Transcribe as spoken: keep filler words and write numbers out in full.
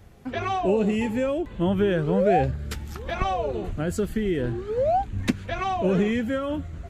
Errou! Horrível. Vamos ver, vamos ver. Errou! Vai, Sofia. Errou! Horrível.